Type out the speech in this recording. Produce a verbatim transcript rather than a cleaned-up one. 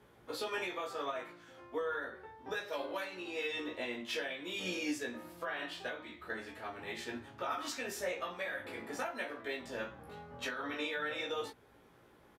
But so many of us are like, we're Lithuanian and Chinese and French. That would be a crazy combination. But I'm just gonna say American, because I've never been to Germany or any of those.